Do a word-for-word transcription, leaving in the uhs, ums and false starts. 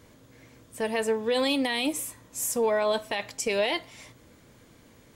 So it has a really nice swirl effect to it.